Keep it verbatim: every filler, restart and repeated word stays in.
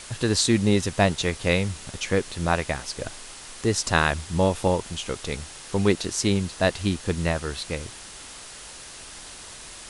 After the Sudanese adventure came a trip to Madagascar, this time more fort constructing, from which it seemed that he could never escape.